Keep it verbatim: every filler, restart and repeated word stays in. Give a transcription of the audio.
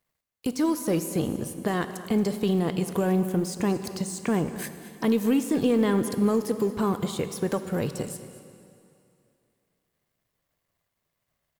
It also seems that Endorphina is growing from strength to strength, and you've recently announced multiple partnerships with operators.